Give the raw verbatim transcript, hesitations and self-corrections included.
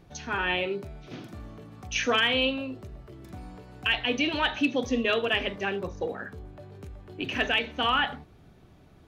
time trying, I, I didn't want people to know what I had done before, because I thought